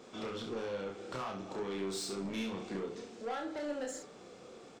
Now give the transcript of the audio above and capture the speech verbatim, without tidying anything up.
Ar kādu, ko jūs mīlat ļoti? One thing in this